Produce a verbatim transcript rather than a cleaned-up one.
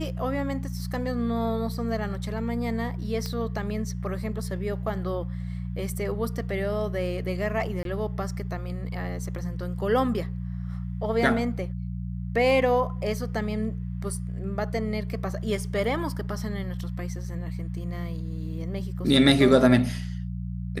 Sí, obviamente estos cambios no, no son de la noche a la mañana y eso también, por ejemplo, se vio cuando este, hubo este periodo de, de guerra y de luego paz que también eh, se presentó en Colombia, obviamente, ya. Pero eso también pues va a tener que pasar y esperemos que pasen en nuestros países, en Argentina y en México. Y en México todo. También.